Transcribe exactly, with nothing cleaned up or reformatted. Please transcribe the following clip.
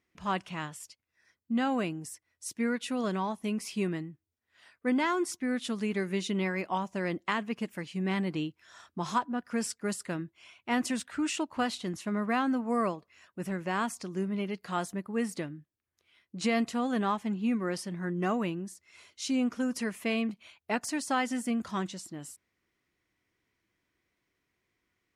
Podcast, Knowings, Spiritual and All Things Human. Renowned spiritual leader, visionary, author, and advocate for humanity, Mahatma Chris Griscom answers crucial questions from around the world with her vast illuminated cosmic wisdom. Gentle and often humorous in her knowings, she includes her famed Exercises in Consciousness.